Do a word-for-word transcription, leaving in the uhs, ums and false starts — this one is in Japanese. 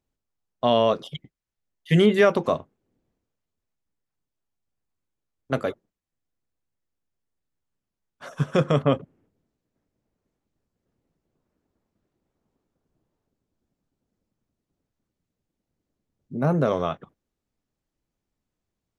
ああ、チチュニジアとか、なんか、なんだろうな。